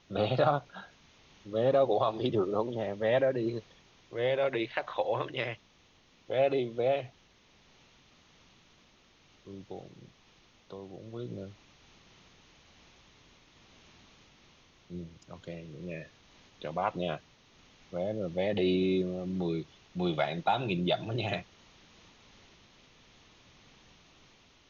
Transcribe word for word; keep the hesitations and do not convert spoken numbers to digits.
vé đó vé đó cũng không đi được đâu nha, vé đó đi vé đó đi khắc khổ lắm nha. Vé đi vé tôi cũng tôi cũng không biết nữa. Ừ, ok vậy nha, chào bác nha. Vé là vé đi mười mười vạn tám nghìn dặm đó nha.